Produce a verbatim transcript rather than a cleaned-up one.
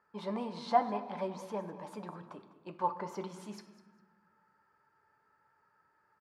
Et je n'ai jamais réussi à me passer du goûter. Et pour que celui-ci soit